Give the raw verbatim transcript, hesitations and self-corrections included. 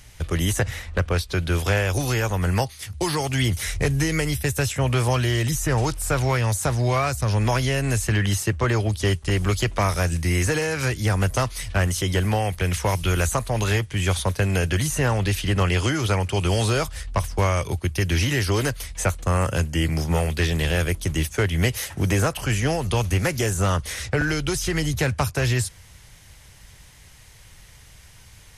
La police, la Poste devrait rouvrir normalement aujourd'hui. Des manifestations devant les lycées en Haute-Savoie et en Savoie. À Saint-Jean-de-Maurienne, c'est le lycée Paul Héroux qui a été bloqué par des élèves hier matin. À Annecy également, en pleine foire de la Saint-André, plusieurs centaines de lycéens ont défilé dans les rues aux alentours de onze heures, parfois aux côtés de gilets jaunes. Certains des mouvements ont dégénéré avec des feux allumés ou des intrusions dans des magasins. Le dossier médical partagé